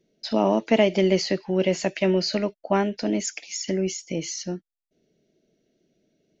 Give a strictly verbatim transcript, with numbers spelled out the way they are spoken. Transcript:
Sua opera e delle sue cure sappiamo solo quanto ne scrisse lui stesso.